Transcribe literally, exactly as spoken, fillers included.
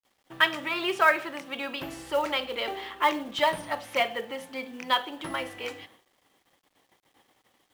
I'm really sorry for this video being so negative. I'm just upset that this did nothing to my skin.